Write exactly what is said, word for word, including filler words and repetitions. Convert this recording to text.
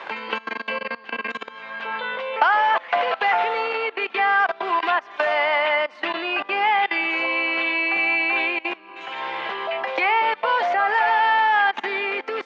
Και πώς αλλάζει τους